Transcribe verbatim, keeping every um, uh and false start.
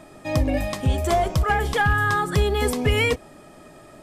He takes pressures in his people.